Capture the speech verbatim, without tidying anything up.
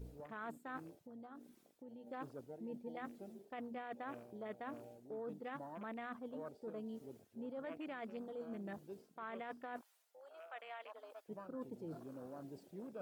ഖാസ, ഹുന, കുലിക, മിഥില, കൻഡാത, ലത, ഓദ്ര, മനാഹലി തുടങ്ങി നിരവധി രാജ്യങ്ങളിൽ നിന്ന് പാലാക്കാർ കൂലിപ്പടയാളികളെ റിക്രൂട്ട് ചെയ്തു.